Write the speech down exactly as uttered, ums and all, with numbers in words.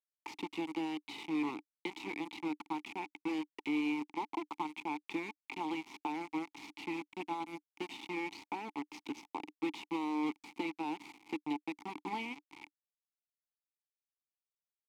agenda to enter into a contract with a local contractor, Kelly's Fireworks, to put on this year's fireworks display, which will save us significantly